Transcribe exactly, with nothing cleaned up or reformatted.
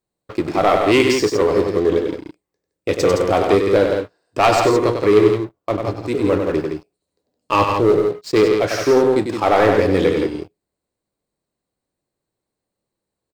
की धारा वेग से प्रवाहित होने लगी। यह चमत्कार देखकर दासगणों का प्रेम और भक्ति उमड़ पड़ी। आंखों से अश्रुओं की धाराएं बहने लगी।